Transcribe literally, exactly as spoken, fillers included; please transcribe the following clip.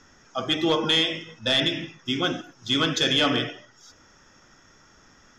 अभी तो अपने दैनिक जीवन जीवनचर्या में